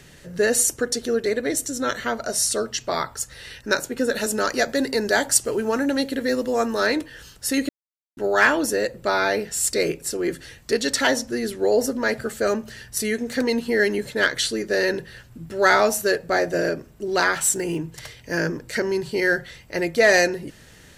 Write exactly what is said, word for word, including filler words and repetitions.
This particular database does not have a search box, and that's because it has not yet been indexed, but we wanted to make it available online so you can browse it by state. So we've digitized these rolls of microfilm so you can come in here and you can actually then browse that by the last name. Um, come in here, and again,